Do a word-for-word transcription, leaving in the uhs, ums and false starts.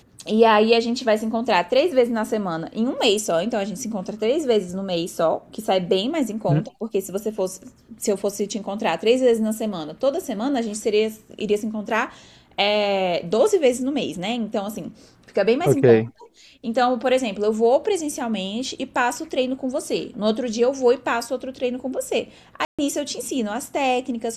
E aí, a gente vai se encontrar três vezes na semana em um mês só. Então, a gente se encontra três vezes no mês só, que sai bem mais em conta. Hum. Porque se você fosse, se eu fosse te encontrar três vezes na semana, toda semana, a gente seria, iria se encontrar é, doze vezes no mês, né? Então, assim, fica bem mais okay. em conta. Então, por exemplo, eu vou presencialmente e passo o treino com você. No outro dia, eu vou e passo outro treino com você. Aí, nisso, eu te ensino as técnicas,